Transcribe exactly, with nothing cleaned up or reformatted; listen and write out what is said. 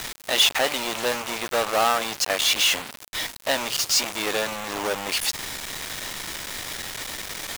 acḥal yellan d igḍaḍ-a yettɛeccicen, amek ttidiren d wamek